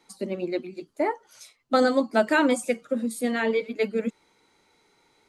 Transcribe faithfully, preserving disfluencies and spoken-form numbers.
dönemiyle birlikte bana mutlaka meslek profesyonelleriyle görüş